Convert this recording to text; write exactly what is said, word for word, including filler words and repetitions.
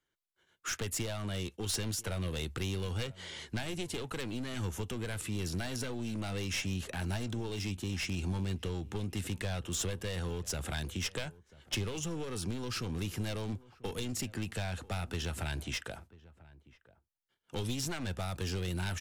V špeciálnej osemstranovej prílohe nájdete okrem iného fotografie z najzaujímavejších a najdôležitejších momentov pontifikátu svätého otca Františka či rozhovor s Milošom Lichnerom o encyklikách pápeža Františka. O význame pápežovej návštevy